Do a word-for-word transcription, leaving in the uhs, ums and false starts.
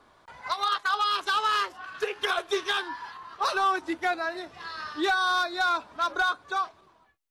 Awas, awas, awas. Chicken, chicken. Halo, chicken aja. Ya, ya, nabrak, Cok.